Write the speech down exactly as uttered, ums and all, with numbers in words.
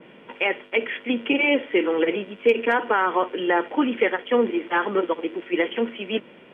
est expliquée, selon la D D T K, par la prolifération des armes dans les populations civiles.